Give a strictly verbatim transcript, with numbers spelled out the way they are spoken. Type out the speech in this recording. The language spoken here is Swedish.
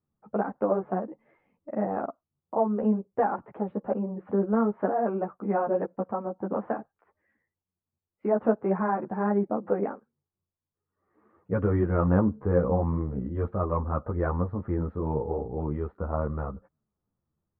populärt. Och så här, eh, om inte att kanske ta in frilansare eller göra det på ett annat typ av sätt. Så jag tror att det här, det här är bara början. Ja, du har ju redan nämnt eh, om just alla de här programmen som finns och, och, och just det här med